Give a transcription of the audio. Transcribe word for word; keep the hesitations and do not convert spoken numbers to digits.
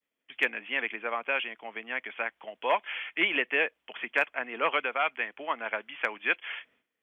canadien avec les avantages et inconvénients que ça comporte. Et il était, pour ces quatre années-là, redevable d'impôts en Arabie saoudite.